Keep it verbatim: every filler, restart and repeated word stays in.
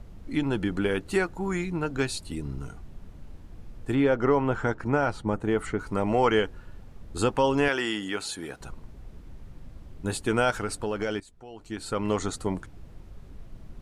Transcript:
и на библиотеку, и на гостиную. Три огромных окна, смотревших на море, заполняли ее светом. На стенах располагались полки со множеством книг.